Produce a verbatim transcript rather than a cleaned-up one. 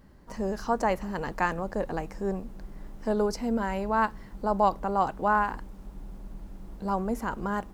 เธอเข้าใจสถานการณ์ว่าเกิดอะไรขึ้นเธอรู้ใช่ไหมว่าเราบอกตลอดว่าเราไม่สามารถ